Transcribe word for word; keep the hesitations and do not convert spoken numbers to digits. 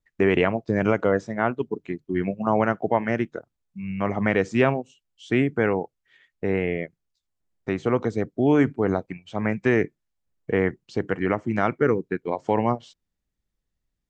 Deberíamos tener la cabeza en alto porque tuvimos una buena Copa América. Nos la merecíamos, sí, pero eh, se hizo lo que se pudo y pues lastimosamente eh, se perdió la final, pero de todas formas